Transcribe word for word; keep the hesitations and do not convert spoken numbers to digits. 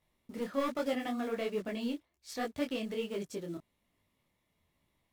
ഗൃഹോപകരണങ്ങളുടെ വിപണിയിൽ ശ്രദ്ധ കേന്ദ്രീകരിച്ചിരുന്നു.